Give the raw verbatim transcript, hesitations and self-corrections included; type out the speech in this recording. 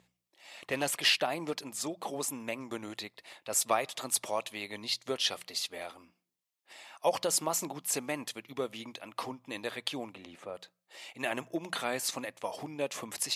Denn das Gestein wird in so großen Mengen benötigt, dass weite Transportwege nicht wirtschaftlich wären. Auch das Massengut Zement wird überwiegend an Kunden in der Region geliefert, in einem Umkreis von etwa hundertfünfzig